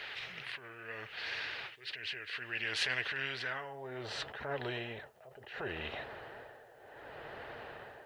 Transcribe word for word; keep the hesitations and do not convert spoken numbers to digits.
For uh, listeners here at Free Radio Santa Cruz, Al is currently up a tree.